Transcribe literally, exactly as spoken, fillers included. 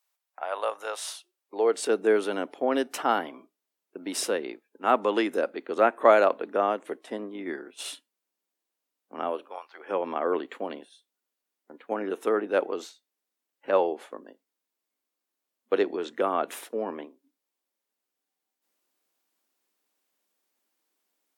I love this. The Lord said there's an appointed time to be saved. And I believe that because I cried out to God for ten years when I was going through hell in my early twenties. From twenty to thirty, that was hell for me. But it was God forming.